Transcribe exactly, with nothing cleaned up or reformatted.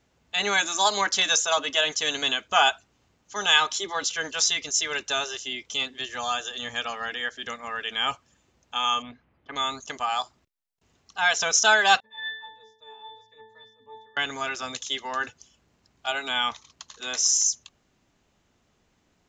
Anyway, there's a lot more to this that I'll be getting to in a minute, but for now, keyboard string, just so you can see what it does if you can't visualize it in your head already, or if you don't already know. Um, come on, compile. Alright, so it started out, and I'm just, uh, I'm just going to press a bunch of random letters on the keyboard. I don't know, this...